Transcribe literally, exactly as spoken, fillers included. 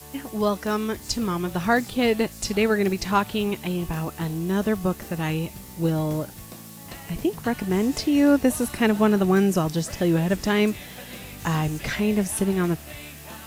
Welcome to Mom of the Hard Kid. Today we're going to be talking about another book that I will, I think, recommend to you. This is kind of one of the ones I'll just tell you ahead of time. I'm kind of sitting on the